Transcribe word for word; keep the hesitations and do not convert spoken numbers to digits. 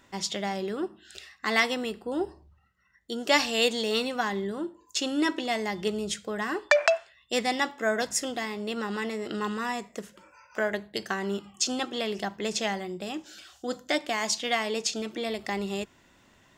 Mustard oil. అలాగే మీకు ఇంకా హెయిర్ లేని వాళ్ళు చిన్న పిల్లల దగ్గర నుంచి కూడా ఏదన్నా ప్రోడక్ట్స్ ఉంటాయండి మమా మమా ఎర్త్ ప్రోడక్ట్ కానీ చిన్నపిల్లలకి అప్లై చేయాలంటే ఉత్త క్యాస్టర్డ్ ఆయిలే చిన్నపిల్లలకి కానీ హెయిర్